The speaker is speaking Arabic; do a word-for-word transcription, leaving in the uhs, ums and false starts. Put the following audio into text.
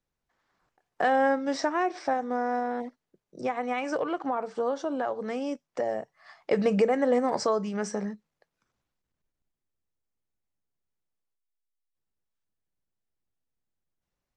أه مش عارفة ما يعني عايزة اقولك معرفلهاش الا اغنية أه ابن الجيران اللي هنا قصادي مثلا.